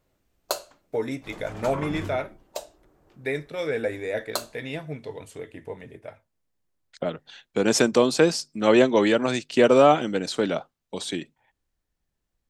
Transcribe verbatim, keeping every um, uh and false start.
política no militar dentro de la idea que él tenía junto con su equipo militar. Claro, pero en ese entonces no habían gobiernos de izquierda en Venezuela, ¿o sí?